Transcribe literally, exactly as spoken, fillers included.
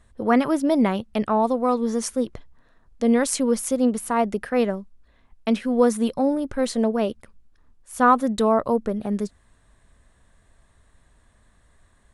When it was midnight and all the world was asleep, the nurse who was sitting beside the cradle, and who was the only person awake, saw the door open and the